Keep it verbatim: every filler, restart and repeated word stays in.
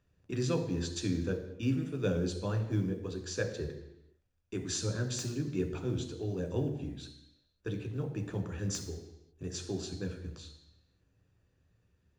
It is obvious, too, that even for those by whom it was accepted, it was so absolutely opposed to all their old views that it could not be comprehensible in its full significance.